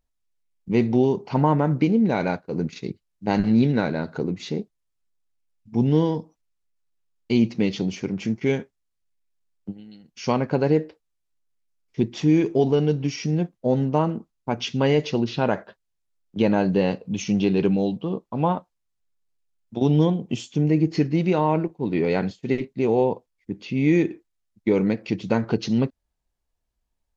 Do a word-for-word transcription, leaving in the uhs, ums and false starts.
Ve bu tamamen benimle alakalı bir şey. Benliğimle alakalı bir şey. Bunu eğitmeye çalışıyorum. Çünkü hmm, şu ana kadar hep kötü olanı düşünüp ondan kaçmaya çalışarak genelde düşüncelerim oldu. Ama bunun üstümde getirdiği bir ağırlık oluyor. Yani sürekli o kötüyü görmek, kötüden kaçınmak